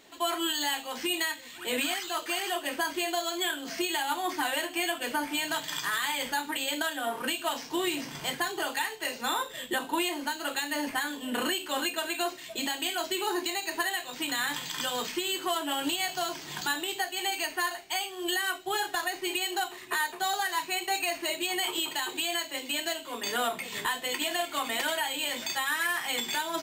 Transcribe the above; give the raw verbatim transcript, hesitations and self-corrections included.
Por la cocina, eh, viendo qué es lo que está haciendo doña Lucila. Vamos a ver qué es lo que está haciendo. Ah, están friendo los ricos cuyes. Están crocantes, ¿no? Los cuyes están crocantes, están ricos, ricos, ricos. Y también los hijos se tienen que estar en la cocina, ¿eh? Los hijos, los nietos. Mamita tiene que estar en la puerta recibiendo a toda la gente que se viene y también atendiendo el comedor. Atendiendo el comedor, ahí está. Estamos